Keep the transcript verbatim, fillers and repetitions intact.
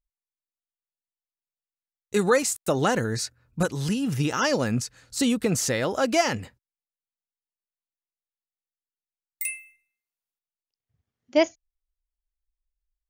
Erase the letters, but leave the islands so you can sail again. This